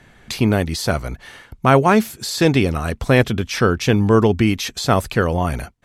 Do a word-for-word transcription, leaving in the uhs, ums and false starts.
nineteen ninety-seven, my wife Cindy and I planted a church in Myrtle Beach, South Carolina.